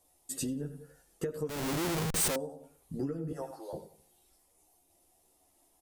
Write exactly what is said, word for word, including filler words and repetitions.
Style quatre-vingt mille cent Boulogne-Billancourt